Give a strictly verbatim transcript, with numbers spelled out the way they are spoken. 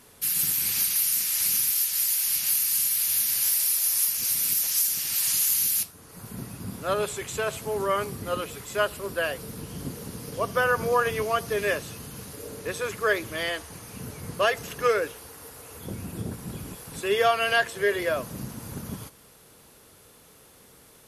Another successful run, another successful day. What better morning you want than this? This is great, man. Life's good. See you on the next video.